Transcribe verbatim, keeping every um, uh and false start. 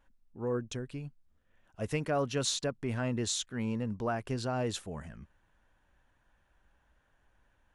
roared Turkey. "I think I'll just step behind his screen and black his eyes for him."